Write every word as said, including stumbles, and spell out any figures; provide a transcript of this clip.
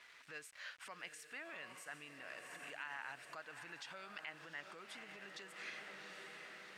this from experience. I mean, I, I've got a village home, and when I go to the villages,